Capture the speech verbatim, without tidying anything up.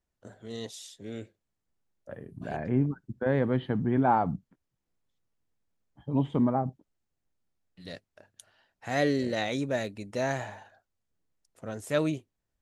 ماشي. مم. طيب لعيب ده يا باشا بيلعب في نص الملعب. لا. هل لعيبك ده فرنساوي؟